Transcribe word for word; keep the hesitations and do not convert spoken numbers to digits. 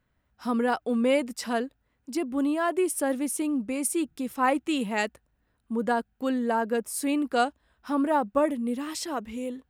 हमरा उम्मेद छल जे बुनियादी सर्विसिंग बेसी किफायती होयत, मुदा कुल लागत सुनि कऽ हमरा बड़ निराशा भेल।